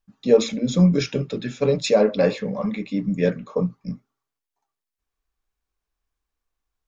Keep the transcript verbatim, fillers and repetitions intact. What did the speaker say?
die als Lösung bestimmter Differentialgleichungen angegeben werden konnten.